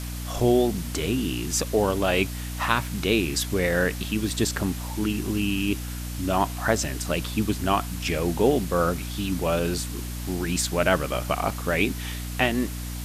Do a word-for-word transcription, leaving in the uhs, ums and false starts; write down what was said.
whole days or like half days where he was just completely not present. Like, he was not Joe Goldberg, he was Reese whatever the fuck, right? And